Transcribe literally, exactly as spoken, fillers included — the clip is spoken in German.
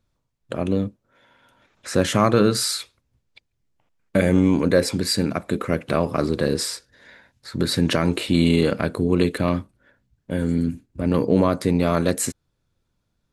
alle. Was sehr schade ist. Ähm, und der ist ein bisschen abgecrackt auch. Also der ist so ein bisschen Junkie, Alkoholiker. Ähm, meine Oma hat den ja letztes